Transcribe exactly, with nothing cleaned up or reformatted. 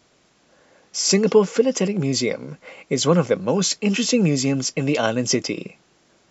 Singapore Philatelic Museum is one of the most interesting museums in the island city.